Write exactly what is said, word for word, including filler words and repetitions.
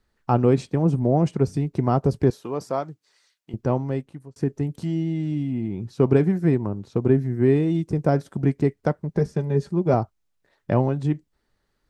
À noite tem uns monstros assim que matam as pessoas, sabe? Então meio que você tem que sobreviver, mano. Sobreviver e tentar descobrir o que é que tá acontecendo nesse lugar. É onde